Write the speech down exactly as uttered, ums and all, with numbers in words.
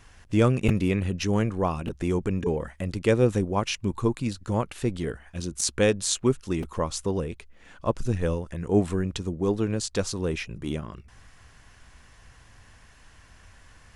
The young Indian had joined Rod at the open door, and together they watched Mukoki's gaunt figure as it sped swiftly across the lake, up the hill, and over into the wilderness desolation beyond.